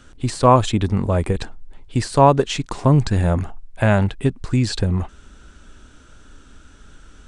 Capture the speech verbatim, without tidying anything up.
He saw she didn't like it. He saw that she clung to him, and it pleased him.